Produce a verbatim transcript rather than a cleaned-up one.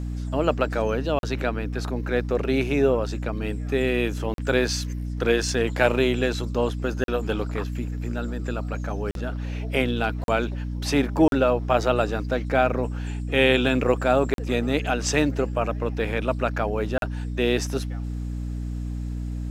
No, la placa huella básicamente es concreto rígido, básicamente son tres, tres eh, carriles, dos pues, de, lo, de lo que es fi, finalmente la placa huella, en la cual circula o pasa la llanta del carro, el enrocado que tiene al centro para proteger la placa huella de estos